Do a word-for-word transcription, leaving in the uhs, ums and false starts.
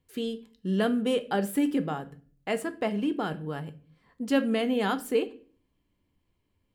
فی لمبے عرصے کے بعد ایسا پہلی بار ہوا ہے جب میں نے آپ سے